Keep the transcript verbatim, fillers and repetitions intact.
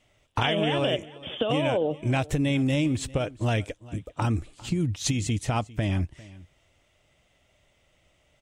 I, I really, so. you know, not to name names, but like I'm a huge Z Z Top fan.